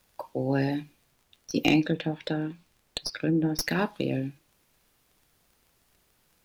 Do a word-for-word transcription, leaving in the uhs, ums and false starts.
Grohe, die Enkeltochter des Gründers Gabriel.